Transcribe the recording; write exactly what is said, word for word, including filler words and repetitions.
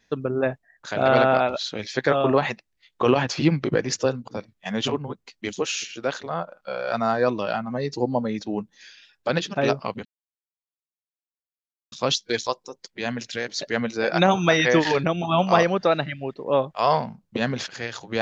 اقسم بالله. خلي بالك بقى، اه. بص الفكره كل اه. واحد كل واحد فيهم بيبقى ليه ستايل مختلف. يعني جون ويك بيخش داخله آه، انا يلا انا ميت وهم ميتون. بانشر لا، ايوه. هو بيخش بيخطط، بيعمل ترابس، بيعمل زي انهم فخاخ. ميتون، هم هم اه هيموتوا انا هيموتوا اه. اه بيعمل فخاخ